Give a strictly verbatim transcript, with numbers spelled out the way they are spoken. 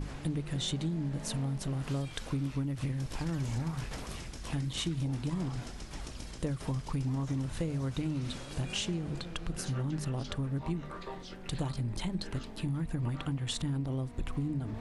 and because she deemed that Sir Launcelot loved Queen Guinevere paramour, and she him again. Therefore Queen Morgan le Fay ordained that shield to put Sir Launcelot to a rebuke, to that intent that King Arthur might understand the love between them.